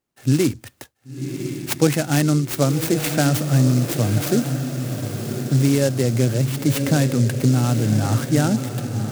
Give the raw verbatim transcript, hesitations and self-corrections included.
liebt. Sprüche einundzwanzig, Vers einundzwanzig. Wer der Gerechtigkeit und Gnade nachjagt,